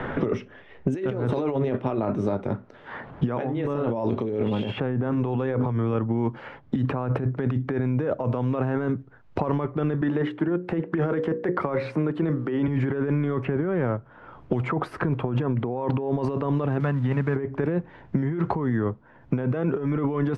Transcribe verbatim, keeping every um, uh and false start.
kurur. Zeki evet. olsalar onu yaparlardı zaten. Ya ben niye sana bağlı kalıyorum hani? Şeyden dolayı yapamıyorlar, bu itaat etmediklerinde adamlar hemen parmaklarını birleştiriyor. Tek bir harekette karşısındakinin beyin hücrelerini yok ediyor ya. O çok sıkıntı hocam. Doğar doğmaz adamlar hemen yeni bebeklere mühür koyuyor. Neden? Ömrü boyunca